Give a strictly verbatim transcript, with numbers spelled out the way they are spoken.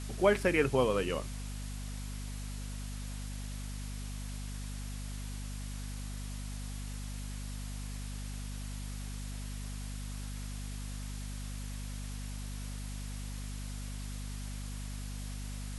¿Cuál sería el juego de Joan?